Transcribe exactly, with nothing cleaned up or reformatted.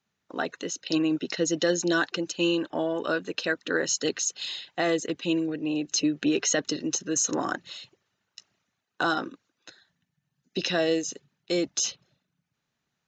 like this painting because it does not contain all of the characteristics as a painting would need to be accepted into the salon. Um, because it